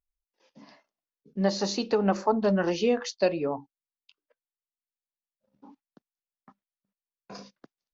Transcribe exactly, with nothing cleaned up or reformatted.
Necessita una font d'energia exterior.